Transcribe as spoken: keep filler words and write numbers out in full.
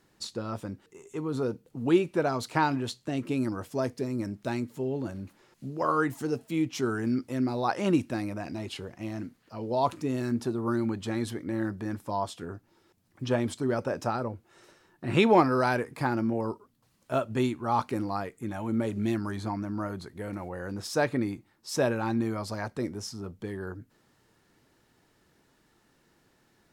stuff. And it was a week that I was kind of just thinking and reflecting and thankful and worried for the future in, in my life, anything of that nature. And I walked into the room with James McNair and Ben Foster. James threw out that title, and he wanted to write it kind of more upbeat, rocking, like, you know, we made memories on them roads that go nowhere. And the second he said it, I knew, I was like, I think this is a bigger